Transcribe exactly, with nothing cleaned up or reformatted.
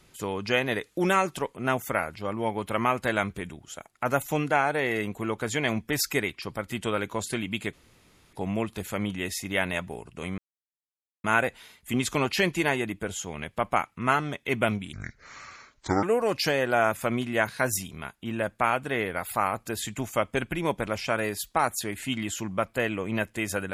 genere. Un altro naufragio ha luogo tra Malta e Lampedusa. Ad affondare in quell'occasione è un peschereccio partito dalle coste libiche con molte famiglie siriane a bordo. In mare finiscono centinaia di persone, papà, mamme e bambini. Tra loro c'è la famiglia Hasima. Il padre, Rafat, si tuffa per primo per lasciare spazio ai figli sul battello in attesa della